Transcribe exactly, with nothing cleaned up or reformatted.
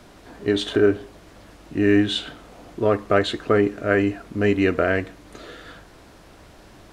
is to use like basically a media bag.